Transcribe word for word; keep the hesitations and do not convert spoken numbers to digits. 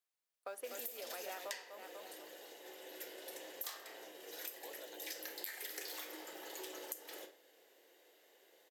Có xem ti vi ở ngoài nhà không?